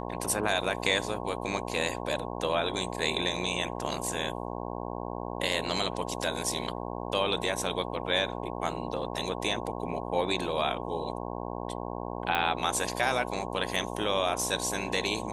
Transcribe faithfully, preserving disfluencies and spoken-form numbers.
Entonces la verdad que eso fue como que despertó algo increíble en mí, entonces eh, no me lo puedo quitar de encima. Todos los días salgo a correr y cuando tengo tiempo como hobby lo hago a más escala, como por ejemplo hacer senderismo